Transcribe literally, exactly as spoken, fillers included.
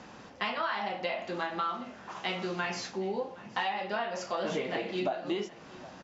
I know I have debt to my mom and to my school. I don't have a scholarship okay, like you. But this